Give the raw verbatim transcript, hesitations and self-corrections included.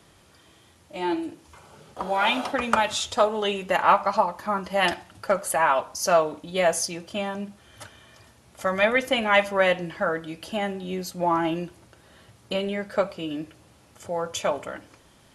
And wine pretty much totally, the alcohol content cooks out. So yes, you can, from everything I've read and heard, you can use wine in your cooking for children.